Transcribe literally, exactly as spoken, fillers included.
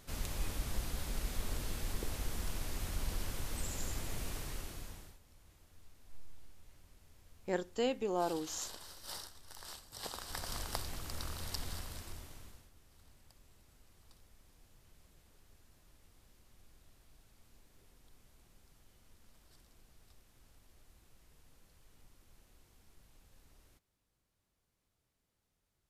рт беларусь.